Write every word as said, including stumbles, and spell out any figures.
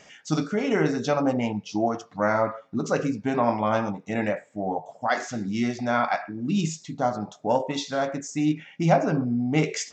So the creator is a gentleman named George Brown. It looks like he's been online on the internet for quite some years now, at least two thousand twelve-ish that I could see. He has a mixed